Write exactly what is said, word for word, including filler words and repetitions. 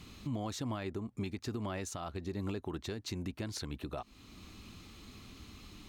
മോശമായതും മികച്ചതുമായ സാഹചര്യങ്ങളെക്കുറിച്ച് ചിന്തിക്കാൻ ശ്രമിക്കുക.